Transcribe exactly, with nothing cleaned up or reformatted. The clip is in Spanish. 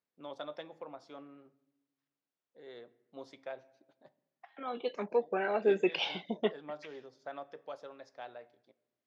No, o sea, no tengo formación eh, musical. No, yo tampoco, nada más desde que... Es más de oídos, o sea, no te puedo hacer una escala de que